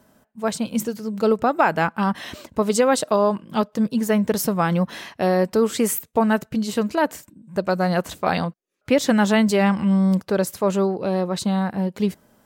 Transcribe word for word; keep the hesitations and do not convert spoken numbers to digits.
właśnie Instytut Gallupa bada, a powiedziałaś o, o tym ich zainteresowaniu. To już jest ponad pięćdziesiąt lat te badania trwają. Pierwsze narzędzie, które stworzył właśnie Cliff